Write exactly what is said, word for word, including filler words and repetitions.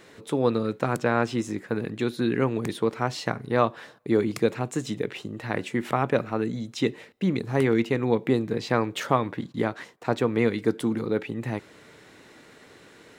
做呢，大家其实可能就是认为说他想要有一个他自己的平台去发表他的意见，避免他有一天如果变得像 Trump 一样，他就没有一个主流的平台。